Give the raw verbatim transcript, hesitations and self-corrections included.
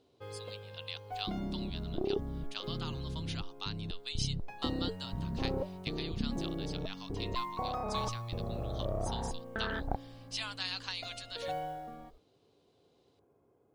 送给你的两张动物园的门票。找到大龙的方式啊，把你的微信慢慢的打开，点开右上角的小加号，添加朋友，最下面的公众号搜索大龙。先让大家看一个真的是